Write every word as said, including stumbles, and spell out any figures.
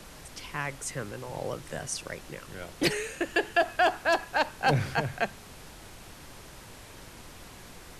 tags him in all of this right now. Yeah.